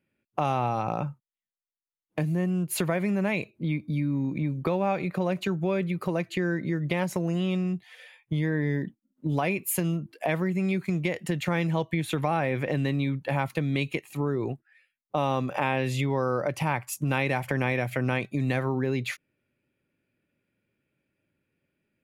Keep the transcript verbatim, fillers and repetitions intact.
Uh, and then surviving the night. You you you go out, you collect your wood, you collect your your gasoline, your lights, and everything you can get to try and help you survive, and then you have to make it through. Um, as you are attacked night after night after night, you never really. Tr-